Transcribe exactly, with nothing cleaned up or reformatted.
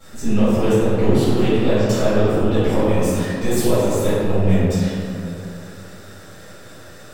It's in Northwest that those who regularly travel through the province, this was a sad moment.